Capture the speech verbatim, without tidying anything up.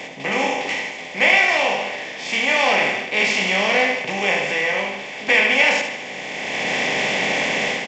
Blu, nero, signori e signore, due a zero per mia